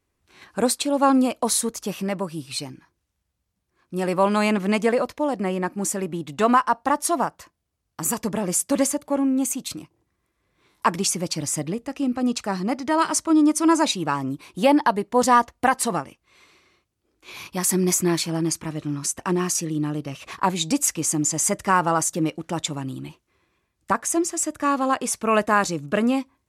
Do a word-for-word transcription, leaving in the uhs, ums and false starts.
Rozčiloval mě osud těch nebohých žen. Měli volno jen v neděli odpoledne, jinak museli být doma a pracovat. A za to brali sto deset korun měsíčně. A když si večer sedli, tak jim panička hned dala aspoň něco na zašívání, jen aby pořád pracovali. Já jsem nesnášela nespravedlnost a násilí na lidech a vždycky jsem se setkávala s těmi utlačovanými. Tak jsem se setkávala i s proletáři v Brně